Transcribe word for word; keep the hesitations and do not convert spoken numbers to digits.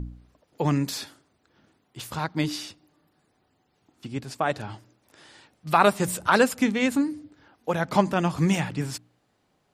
Und ich frage mich, wie geht es weiter? War das jetzt alles gewesen oder kommt da noch mehr? Dieses